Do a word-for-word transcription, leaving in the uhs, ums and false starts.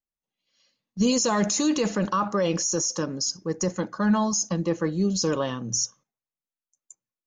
These are two different operating systems with different kernels and different userlands.